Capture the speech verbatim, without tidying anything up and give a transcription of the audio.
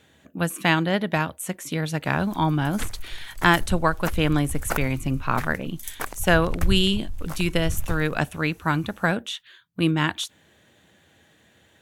was founded about six years ago, almost, uh, to work with families experiencing poverty. So we do this through a three-pronged approach. We match